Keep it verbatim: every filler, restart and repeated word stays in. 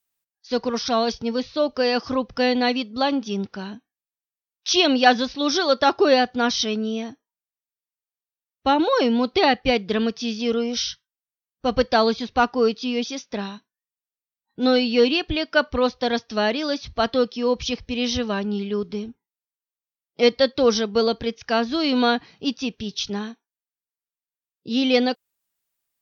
сокрушалась невысокая, хрупкая на вид блондинка. «Чем я заслужила такое отношение?» «По-моему, ты опять драматизируешь», — попыталась успокоить ее сестра. Но ее реплика просто растворилась в потоке общих переживаний Люды. Это тоже было предсказуемо и типично. Елена